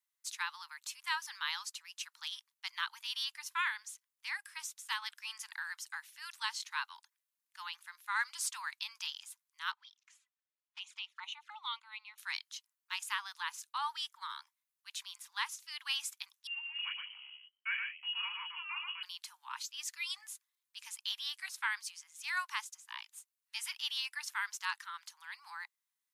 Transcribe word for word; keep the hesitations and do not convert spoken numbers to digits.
Travel over two thousand miles to reach your plate, but not with eighty acres Farms. Their crisp salad greens and herbs are food less traveled, going from farm to store in days, not weeks. They stay fresher for longer in your fridge. My salad lasts all week long, which means less food waste and you need to wash these greens because eighty acres Farms uses zero pesticides. Visit eighty acres farms dot com to learn more.